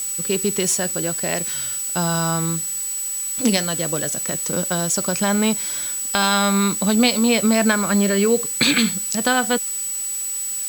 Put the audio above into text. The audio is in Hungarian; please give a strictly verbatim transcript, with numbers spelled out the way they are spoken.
építészek, vagy akár um, igen, nagyjából ez a kettő uh, szokott lenni. Um, hogy mi, mi, miért nem annyira jók? Hát alapvetően